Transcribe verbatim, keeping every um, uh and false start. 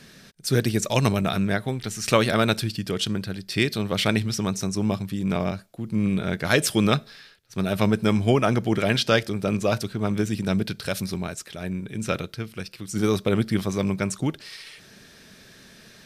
Dazu hätte ich jetzt auch nochmal eine Anmerkung. Das ist, glaube ich, einmal natürlich die deutsche Mentalität und wahrscheinlich müsste man es dann so machen wie in einer guten äh, Gehaltsrunde, dass man einfach mit einem hohen Angebot reinsteigt und dann sagt, okay, man will sich in der Mitte treffen, so mal als kleinen Insider-Tipp. Vielleicht funktioniert das bei der Mitgliederversammlung ganz gut.